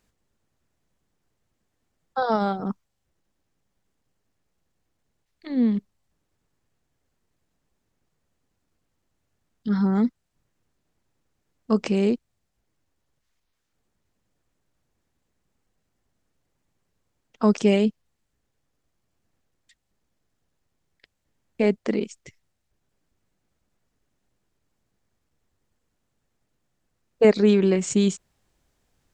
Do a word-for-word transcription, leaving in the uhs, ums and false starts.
Ah, mm, ajá, ok. Ok, qué triste. Terrible, sí.